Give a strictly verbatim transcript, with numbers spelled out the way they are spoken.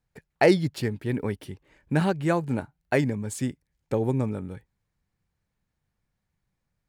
ꯑꯩꯒꯤ ꯆꯦꯝꯄꯤꯌꯟ ꯑꯣꯏꯈꯤ! ꯅꯍꯥꯛ ꯌꯥꯎꯗꯅ ꯑꯩꯅ ꯃꯁꯤ ꯇꯧꯕ ꯉꯝꯂꯝꯂꯣꯏ꯫